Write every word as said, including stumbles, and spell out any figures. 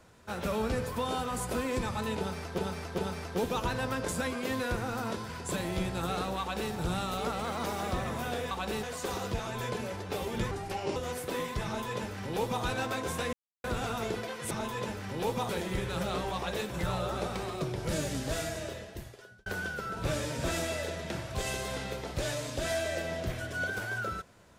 دولة فلسطين اعلنها وبعلمك زينا زينا واعلنها اعلن الشعب اعلنها دولة فلسطين اعلنها وبعلمك زينا زينا وبعينها واعلنها